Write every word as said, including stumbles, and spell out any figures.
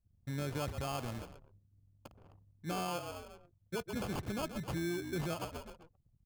the garden. Now, what this is connected to is a